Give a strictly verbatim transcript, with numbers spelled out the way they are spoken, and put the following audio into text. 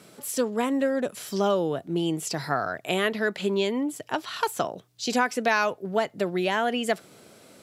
surrendered flow means to her and her opinions of hustle. She talks about what the realities of